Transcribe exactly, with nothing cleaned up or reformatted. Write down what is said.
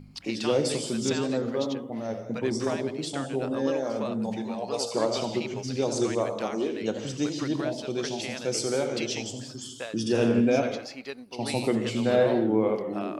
Et je dirais que sur ce deuxième album, on a composé un peu plus en tournée, dans des moments d'inspiration un peu plus divers et variés. Il y a plus d'équilibre entre des chansons très solaires et des chansons plus, je dirais, lunaires. Chansons comme Tunnel ou, euh,